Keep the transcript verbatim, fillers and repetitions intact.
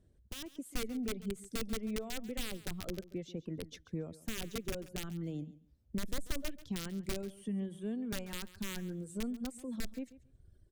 Belki serin bir hisle giriyor, biraz daha ılık bir şekilde çıkıyor. Sadece gözlemleyin. Nefes alırken göğsünüzün veya karnınızın nasıl hafif